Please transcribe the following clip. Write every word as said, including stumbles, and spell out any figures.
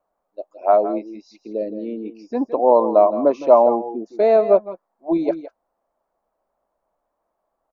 Leqhawi tiseklanin i ktent ɣur-neɣ, maca ur tufiḍ wiyaḍ.